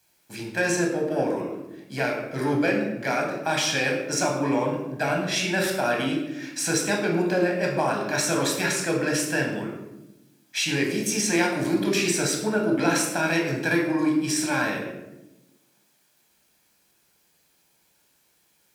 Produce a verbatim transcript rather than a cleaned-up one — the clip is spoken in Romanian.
vinteze poporul, iar Ruben, Gad, Asher, Zabulon, Dan și Neftali să stea pe muntele Ebal ca să rostească blestemul. Și leviții să ia cuvântul și să spună cu glas tare întregului Israel: